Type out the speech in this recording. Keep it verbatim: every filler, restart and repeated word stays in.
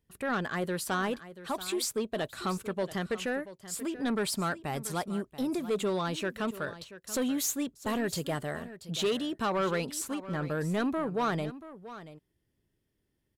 on either side helps you sleep at a comfortable temperature. Sleep Number smart beds let you individualize your comfort, so you sleep better together. J D Power ranks Sleep Number number one in